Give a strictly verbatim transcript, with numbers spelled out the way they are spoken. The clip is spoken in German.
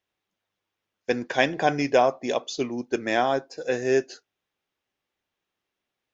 Wenn kein Kandidat die absolute Mehrheit erhält.